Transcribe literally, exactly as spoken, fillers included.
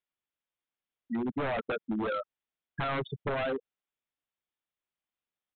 you realize that the uh, power supply